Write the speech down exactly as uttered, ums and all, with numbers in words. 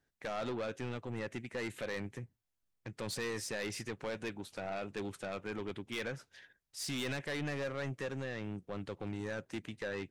cada lugar tiene una comida típica diferente. Entonces ahí sí te puedes degustar, degustar de lo que tú quieras. Si bien acá hay una guerra interna en cuanto a comida típica y